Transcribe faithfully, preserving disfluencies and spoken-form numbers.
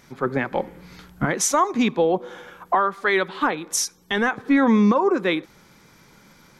for example. All right? Some people are afraid of heights, and that fear motivates